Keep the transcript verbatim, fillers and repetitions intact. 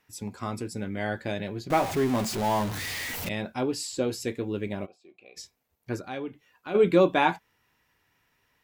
some concerts in America, and it was about three months long. And I was so sick of living out of a suitcase because I would I would go back